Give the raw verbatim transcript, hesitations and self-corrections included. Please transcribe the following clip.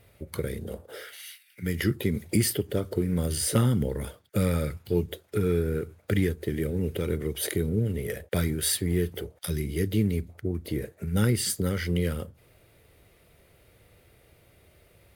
Ukrajinu. Međutim, isto tako ima zamora a, kod a, prijatelja unutar Evropske unije, pa i u svijetu, ali jedini put je najsnažnija